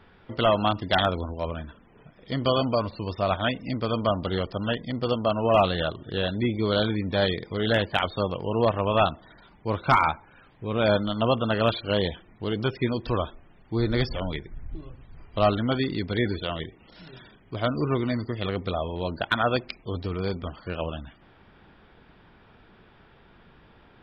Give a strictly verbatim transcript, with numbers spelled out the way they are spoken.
bilaw maanta gacanada ku qabanayna in badan baan suuba salaxnay in badan baan bariyootanay in badan baan walaalayaal yaan dhiiga walaalidin daay war ilaahay ka cabsada war war rabadaan war kaca war nabadda nagala shaqeeya war dadkiina u tura way naga socon weyday walaalnimadii iyo bariyadu socon weyday waxaan u rognay in wixii laga bilaabo waa gacan adag oo dawladeed baan ka qabanayna